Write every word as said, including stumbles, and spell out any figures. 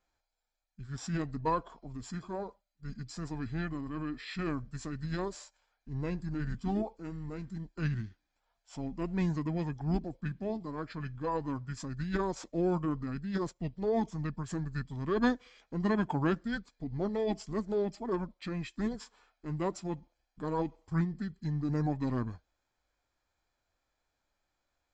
If you see at the back of the Sikha, it says over here that the Rebbe shared these ideas in nineteen eighty-two and nineteen eighty. So that means that there was a group of people that actually gathered these ideas, ordered the ideas, put notes, and they presented it to the Rebbe, and the Rebbe corrected it, put more notes, less notes, whatever, changed things, and that's what got out printed in the name of the Rebbe.